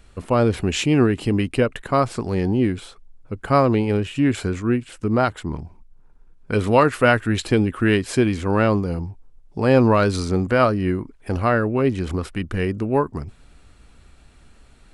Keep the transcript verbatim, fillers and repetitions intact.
The finest machinery can be kept constantly in use. Economy in its use has reached the maximum. As large factories tend to create cities around them, land rises in value and higher wages must be paid the workmen.